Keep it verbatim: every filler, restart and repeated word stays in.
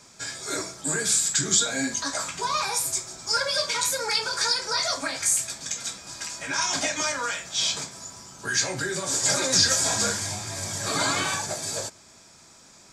Rift, you say? A quest? Let me go pack some rainbow-colored Lego bricks. And I'll get my wrench. We shall be the Fellowship of it.